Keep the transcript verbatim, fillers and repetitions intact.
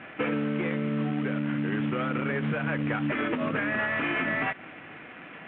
¿Quién cura esa resaca? El poder.